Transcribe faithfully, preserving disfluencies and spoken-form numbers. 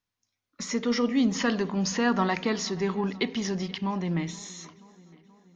C'est aujourd'hui une salle de concert dans laquelle se déroulent épisodiquement des messes.